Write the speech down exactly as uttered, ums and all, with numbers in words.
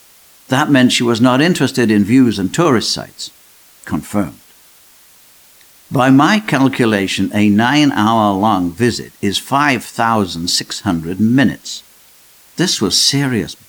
That meant she was not interested in views and tourist sites. Confirmed. By my calculation, a nine-hour-long visit is five thousand six hundred minutes. This was serious